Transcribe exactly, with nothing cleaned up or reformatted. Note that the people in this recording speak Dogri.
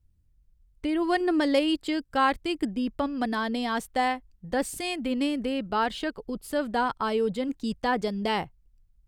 तिरुवन्नमलई च कार्तिक दीपम मनाने आस्तै दस्सें दिनें दे बार्शक उत्सव दा अयोजन कीता जंदा ऐ।